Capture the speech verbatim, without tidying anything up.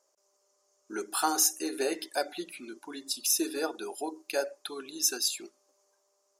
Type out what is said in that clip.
Le prince-évêque applique une politique sévère de recatholisation.